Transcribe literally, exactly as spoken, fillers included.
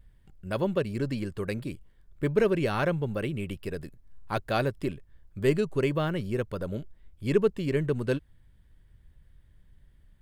November இறுதியில் தொடங்கி பிப்ரவரி ஆரம்பம் வரை நீடிக்கிறது, அக்காலத்தில் வெகு குறைவான ஈரப்பதமும் இருபத்து இரண்டு முதல்.